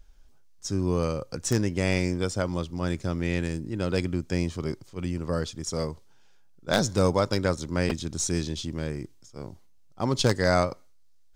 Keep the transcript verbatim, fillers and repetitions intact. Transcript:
to uh, attend the games. That's how much money come in, and you know they can do things for the for the university. So that's dope. I think that was a major decision she made. So I'm gonna check her out.